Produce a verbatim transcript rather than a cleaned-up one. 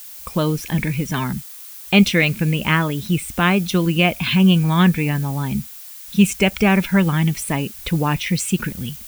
clothes under his arm. Entering from the alley, he spied Juliet hanging laundry on the line. He stepped out of her line of sight to watch her secretly,